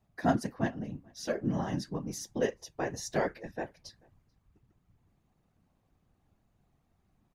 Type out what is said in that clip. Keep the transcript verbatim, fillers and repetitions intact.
Consequently, certain lines will be split by the Stark effect.